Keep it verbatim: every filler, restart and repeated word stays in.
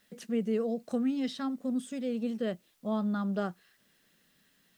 etmedi. O komün yaşam konusuyla ilgili de o anlamda